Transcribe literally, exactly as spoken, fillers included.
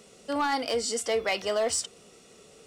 The one is just a regular store.